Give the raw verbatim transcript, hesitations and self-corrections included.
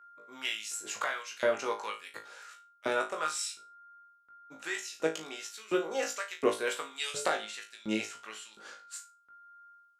miejsc, szukają, szukają czegokolwiek. Natomiast wy jesteście w takim miejscu, że nie jest takie proste. Zresztą nie ostaliście w tym miejscu po prostu